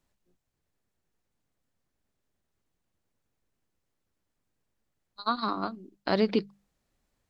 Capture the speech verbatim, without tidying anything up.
हाँ हाँ। अरे दिख